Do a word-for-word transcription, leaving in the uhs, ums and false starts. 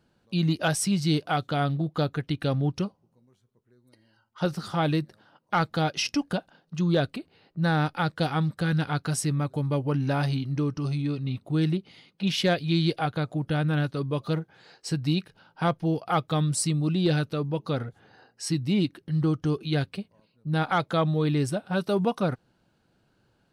ili asije akaanguka katika moto. Hazrat Khalid akashtuka juu yake na akaamka na akasema kwamba wallahi ndoto hiyo ni kweli. Kisha yeye akakutana na Abubakar Siddiq. Hapo akamsimulia hata Abubakar Siddiq ndoto yake na akamweleza. Hata Abubakar